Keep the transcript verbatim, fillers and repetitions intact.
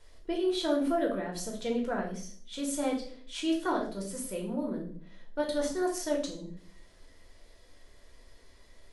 Being shown photographs of Jenny Bryce, she said she thought it was the same woman, but was not certain.